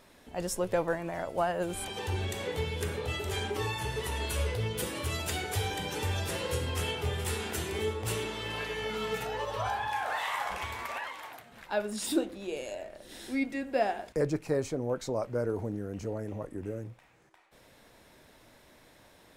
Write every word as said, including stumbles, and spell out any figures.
I just looked over and there it was. I was just like, yeah, we did that. Education works a lot better when you're enjoying what you're doing.